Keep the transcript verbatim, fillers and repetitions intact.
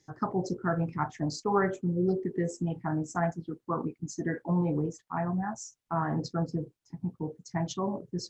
coupled to carbon capture and storage. When we looked at this in the Academy of Sciences report, we considered only waste biomass uh, in terms of technical potential of this